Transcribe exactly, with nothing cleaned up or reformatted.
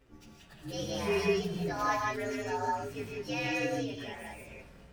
Yeah, you know, I really love you. Yeah,